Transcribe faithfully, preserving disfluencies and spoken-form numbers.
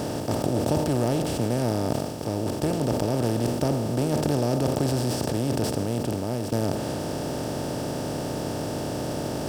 o copywriting, né, a, a, o termo da palavra, ele está bem atrelado a coisas escritas também e tudo mais, né?